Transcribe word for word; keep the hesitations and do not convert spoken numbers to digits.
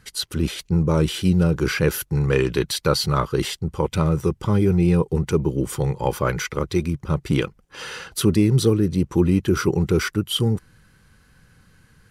Berichtspflichten bei China-Geschäften meldet das Nachrichtenportal The Pioneer unter Berufung auf ein Strategiepapier. Zudem solle die politische Unterstützung